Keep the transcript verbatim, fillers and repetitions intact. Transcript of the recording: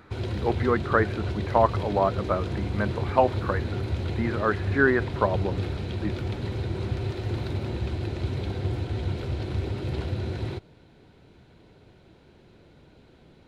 Opioid crisis, we talk a lot about the mental health crisis. These are serious problems. These